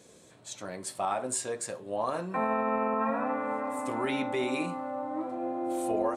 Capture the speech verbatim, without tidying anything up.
Strings five and six at one, three B, four